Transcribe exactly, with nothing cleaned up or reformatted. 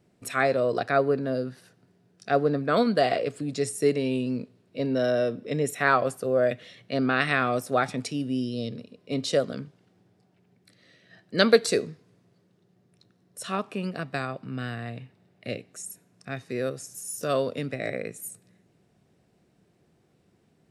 title. Like I wouldn't have, I wouldn't have known that if we just sitting in the in his house or in my house watching T V and, and chilling. Number two, talking about my ex. I feel so embarrassed.